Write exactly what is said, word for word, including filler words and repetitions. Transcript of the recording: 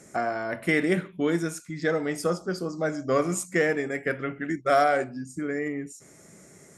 a querer coisas que geralmente só as pessoas mais idosas querem, né? Que é tranquilidade, silêncio.